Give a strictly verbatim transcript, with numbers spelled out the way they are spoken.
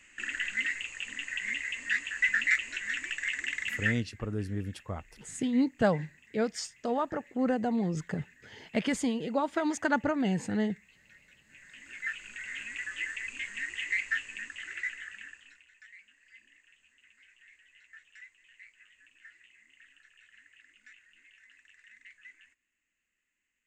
Frente para dois mil e vinte e quatro. Sim, então, eu estou à procura da música. É que assim, igual foi a música da Promessa, né?